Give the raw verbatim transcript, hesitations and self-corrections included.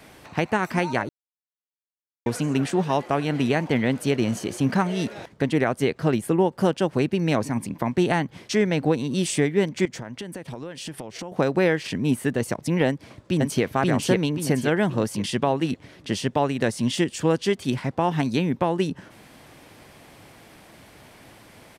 还大开牙。 球星林书豪、导演李安等人接连写信抗议。根据了解，克里斯洛克这回并没有向警方备案。至于美国影艺学院，据传正在讨论是否收回威尔史密斯的小金人，并且发表声明谴责任何刑事暴力。只是暴力的形式除了肢体，还包含言语暴力。